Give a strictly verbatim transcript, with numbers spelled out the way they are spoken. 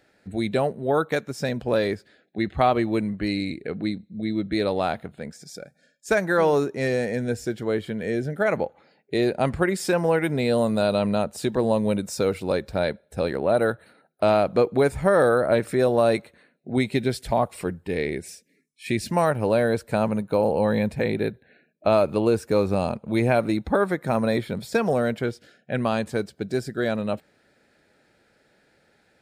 If we don't work at the same place, we probably wouldn't be, we, we would be at a lack of things to say. Second girl in, in this situation is incredible. It, I'm pretty similar to Neil in that I'm not super long-winded socialite type, tell your letter. Uh, but with her, I feel like we could just talk for days. She's smart, hilarious, confident, goal-orientated. Uh, the list goes on. We have the perfect combination of similar interests and mindsets, but disagree on enough.